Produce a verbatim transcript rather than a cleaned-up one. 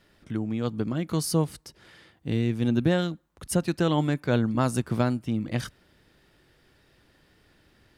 לאומיות במייקרוסופט, ונדבר קצת יותר לעומק על מה זה קוונטים, איך